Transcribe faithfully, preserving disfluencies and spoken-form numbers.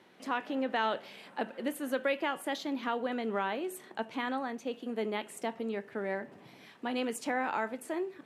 Talking about, uh, this is a breakout session, How Women Rise, a panel on taking the next step in your career. My name is Tara Arvidsson.